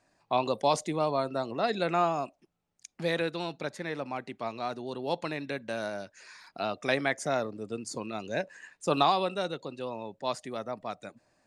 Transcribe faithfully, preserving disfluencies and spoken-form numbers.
அவங்க பாசிட்டிவா வாழ்ந்தாங்களா? இல்லன்னா வேற எதுவும் பிரச்சனையில மாட்டிப்பாங்க. அது ஒரு ஓப்பன் எண்டட் அ கிளைமேக்ஸா இருந்ததுன்னு சொன்னாங்க. ஸோ நான் வந்து அத கொஞ்சம் பாசிட்டிவா தான் பார்த்தேன்.